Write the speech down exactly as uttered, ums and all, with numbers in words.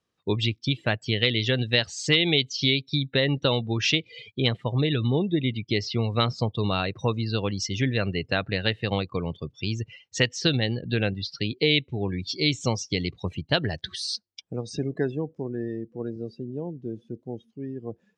Objectif, attirer les jeunes vers ces métiers qui peinent à embaucher et informer le monde de l'éducation. Vincent Thomas est proviseur au lycée Jules Verne d'Étaples et référent école entreprise. Cette semaine de l'industrie est pour lui essentielle et profitable à tous. Alors c'est l'occasion pour les, pour les enseignants de se construire